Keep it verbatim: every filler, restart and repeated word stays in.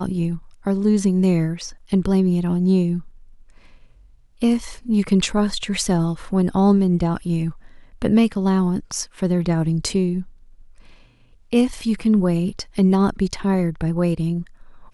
you are losing theirs and blaming it on you. If you can trust yourself when all men doubt you, but make allowance for their doubting too. If you can wait and not be tired by waiting,